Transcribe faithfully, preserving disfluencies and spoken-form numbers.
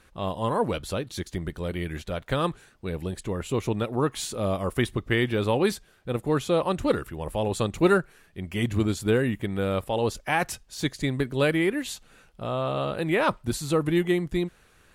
uh, on our website, sixteen bit gladiators dot com. We have links to our social networks, uh, our Facebook page, as always, and, of course, uh, on Twitter. If you want to follow us on Twitter, engage with us there. You can uh, follow us at sixteen bit gladiators. Uh, and, yeah, this is our video game theme.